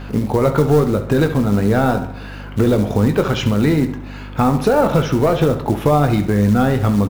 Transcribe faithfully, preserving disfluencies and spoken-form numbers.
עם כל הכבוד לטלפון הנייד ולמכונית החשמלית, ההמצאה החשובה של התקופה היא בעיניי המגנומטר.